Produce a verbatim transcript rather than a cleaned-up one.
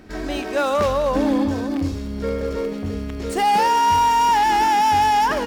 me go. Tell